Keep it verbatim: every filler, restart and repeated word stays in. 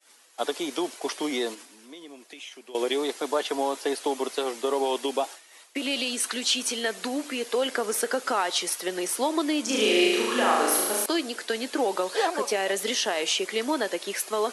А такий дуб коштує мінімум тисячу доларів. Як ми бачимо, цей стовбур цього здорового дуба. Пилили исключительно дуб и только высококачественные. Сломанные деревья и трухлявый сухостой никто не трогал, хотя и разрешающее клеймо на таких стволах